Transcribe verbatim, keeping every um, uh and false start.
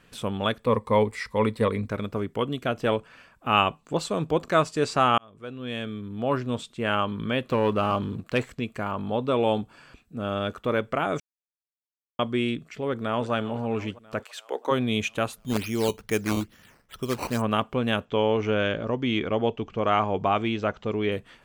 Som lektor, coach, školiteľ, internetový podnikateľ a vo svojom podcaste sa venujem možnostiam, metódam, technikám, modelom, ktoré práve aby človek naozaj mohol žiť taký spokojný, šťastný život, kedy skutočne ho naplňa to, že robí robotu, ktorá ho baví, za ktorú je